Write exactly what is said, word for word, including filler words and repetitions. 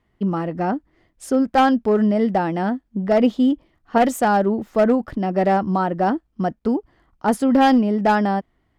ಈ ಮಾರ್ಗ ಸುಲ್ತಾನ್‌ಪುರ್ ನಿಲ್ದಾಣ, ಗರ್ಹಿ ಹರ್ಸಾರು ಫರೂಖ್ ನಗರ ಮಾರ್ಗ ಮತ್ತು ಅಸುಢ ನಿಲ್ದಾಣ